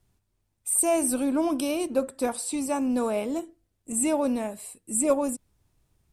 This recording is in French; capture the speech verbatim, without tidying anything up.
seize rue Longué Docteur Suzanne Noël, zéro neuf, zéro zéro